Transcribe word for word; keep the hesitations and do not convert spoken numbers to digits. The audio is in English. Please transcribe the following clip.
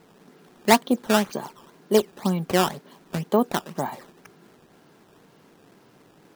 Lucky Plaza, Lake Point Drive, and Total Drive.